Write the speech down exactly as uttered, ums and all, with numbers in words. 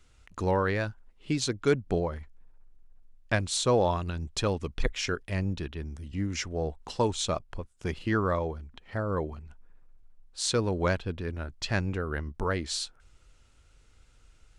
Gloria, he's a good boy. And so on until the picture ended in the usual close-up of the hero and heroine, silhouetted in a tender embrace.